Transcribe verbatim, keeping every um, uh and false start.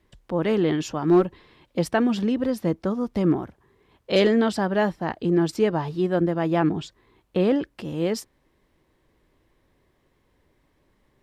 Por Él, en su amor, estamos libres de todo temor. Él nos abraza y nos lleva allí donde vayamos. Él que es